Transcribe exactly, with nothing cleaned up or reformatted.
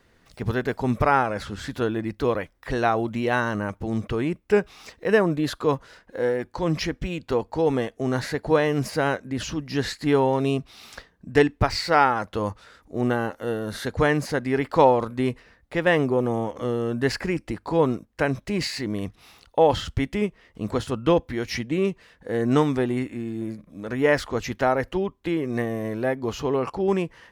che potete comprare sul sito dell'editore claudiana punto it, ed è un disco eh, concepito come una sequenza di suggestioni del passato, una eh, sequenza di ricordi che vengono eh, descritti con tantissimi ospiti in questo doppio C D. Eh, non ve li eh, riesco a citare tutti, ne leggo solo alcuni.